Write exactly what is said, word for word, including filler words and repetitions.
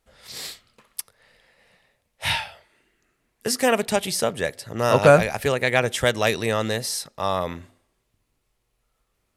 This is kind of a touchy subject. I'm not. Okay. I, I feel like I got to tread lightly on this. Um,